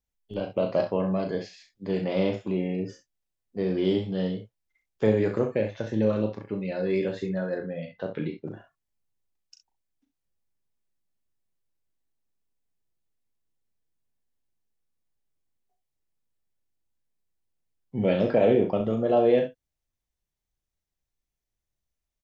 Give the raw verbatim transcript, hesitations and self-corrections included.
las plataformas de, de Netflix, de Disney. Pero yo creo que a esta sí le va la oportunidad de ir al cine a verme esta película. Bueno, claro, yo cuando me la vea,